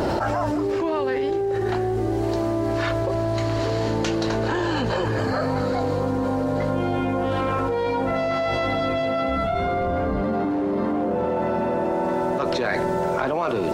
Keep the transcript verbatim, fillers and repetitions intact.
Голий. Look, Jack, I don't want to